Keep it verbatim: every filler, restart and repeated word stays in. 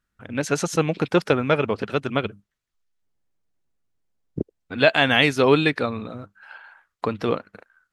الناس اساسا ممكن تفطر المغرب او تتغدى المغرب. لا انا عايز اقول لك أنا كنت